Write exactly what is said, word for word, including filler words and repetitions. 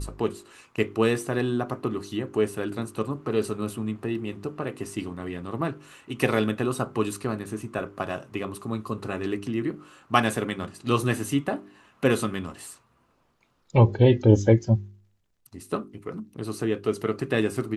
apoyos. Que puede estar en la patología, puede estar el trastorno, pero eso no es un impedimento para que siga una vida normal. Y que realmente los apoyos que va a necesitar para, digamos, como encontrar el equilibrio, van a ser menores. Los necesita, pero son menores. Ok, perfecto. ¿Listo? Y bueno, eso sería todo. Espero que te haya servido.